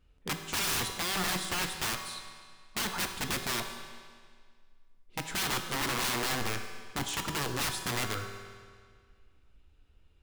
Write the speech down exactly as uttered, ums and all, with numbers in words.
It tries all my sore spots. I'll have to get off. He tried it a little while longer, but shook about less than ever.